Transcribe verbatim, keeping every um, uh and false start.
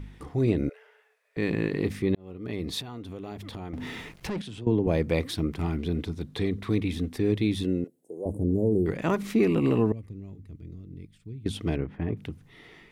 Quinn, uh, if you know what I mean. Sounds of a Lifetime takes us all the way back sometimes into the twenties and thirties and rock and roll era. I feel a little rock and roll coming on next week, as a matter of fact.